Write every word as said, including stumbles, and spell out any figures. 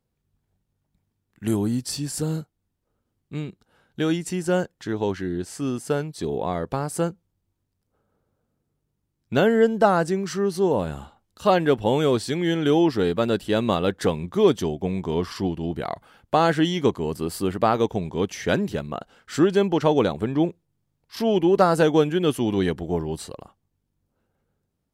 六一七三，嗯，六一七三之后是四三九二八三。男人大惊失色呀，看着朋友行云流水般的填满了整个九宫格数独表，八十一个格子，四十八个空格全填满，时间不超过两分钟。数独大赛冠军的速度也不过如此了。